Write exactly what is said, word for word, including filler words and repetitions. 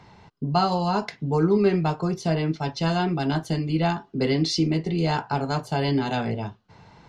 Baoak bolumen bakoitzaren fatxadan banatzen dira beren simetria ardatzaren arabera.